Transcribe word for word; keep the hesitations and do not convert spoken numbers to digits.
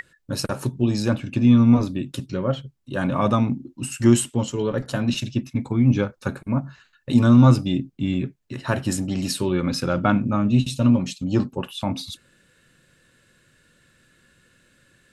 Mesela futbolu izleyen Türkiye'de inanılmaz bir kitle var. Yani adam göğüs sponsor olarak kendi şirketini koyunca takıma e, inanılmaz bir e, herkesin bilgisi oluyor mesela. Ben daha önce hiç tanımamıştım. Yılport Samsun